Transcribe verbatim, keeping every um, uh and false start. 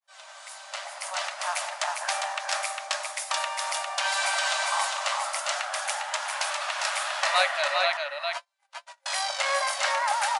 I like that, I like that, I like that.